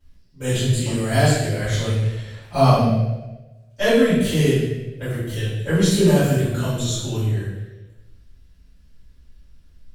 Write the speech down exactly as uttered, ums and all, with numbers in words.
mention to you or ask you actually. Um, every kid, every kid, every student athlete who comes to school here